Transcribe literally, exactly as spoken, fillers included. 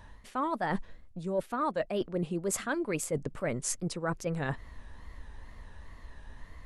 "Father, your father ate when he was hungry," said the prince, interrupting her.